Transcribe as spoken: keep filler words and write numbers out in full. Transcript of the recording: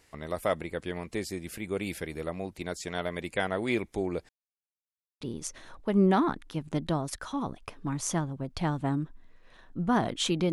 nella fabbrica piemontese di frigoriferi della multinazionale americana Whirlpool. Would not give the dolls colic, Marcella would tell them. But she did